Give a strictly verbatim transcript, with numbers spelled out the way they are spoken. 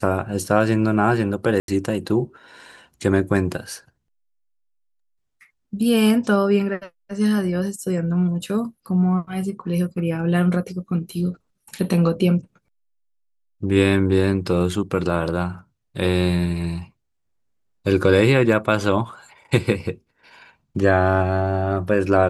Estaba, estaba haciendo nada, haciendo perecita. ¿Y tú? ¿Qué me cuentas? Bien, todo bien, gracias a Dios, estudiando mucho. ¿Cómo va ese colegio? Quería hablar un ratico contigo, que tengo tiempo. Bien, bien, todo súper, la verdad. Eh, el colegio ya pasó. Ya, pues la